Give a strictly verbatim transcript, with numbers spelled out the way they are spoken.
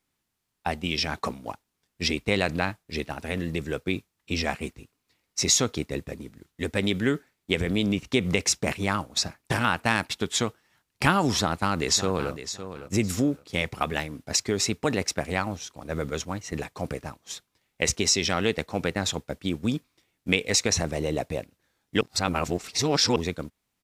à des gens comme moi. J'étais là-dedans, j'étais en train de le développer et j'ai arrêté. C'est ça qui était le panier bleu. Le panier bleu, il avait mis une équipe d'expérience, hein, trente ans, puis tout ça. Quand vous entendez ça, là, ça là, dites-vous qu'il y a un problème, parce que c'est pas de l'expérience qu'on avait besoin, c'est de la compétence. Est-ce que ces gens-là étaient compétents sur le papier? Oui, mais est-ce que ça valait la peine? Là, sans bravo, fixez au choix, comme